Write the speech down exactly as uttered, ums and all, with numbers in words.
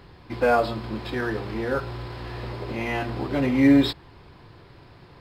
thousandth material here, and we're going to use